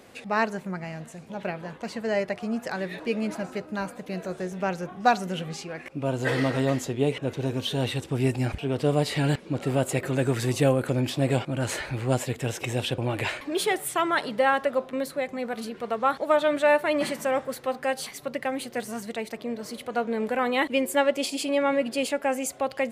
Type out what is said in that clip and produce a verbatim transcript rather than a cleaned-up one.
Bardzo wymagający, naprawdę. To się wydaje takie nic, ale biegnięcie na piętnaste piętro to jest bardzo, bardzo duży wysiłek. Bardzo wymagający bieg, do którego trzeba się odpowiednio przygotować, ale motywacja kolegów z Wydziału Ekonomicznego oraz władz rektorskich zawsze pomaga. Mi się sama idea tego pomysłu jak najbardziej podoba. Uważam, że fajnie się co roku spotkać. Spotykamy się też zazwyczaj w takim dosyć podobnym gronie, więc nawet jeśli się nie mamy gdzieś okazji spotkać,